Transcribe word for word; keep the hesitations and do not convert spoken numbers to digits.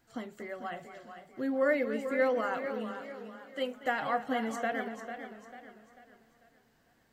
plan for your life. We worry, we fear a lot, we think that our plan is better.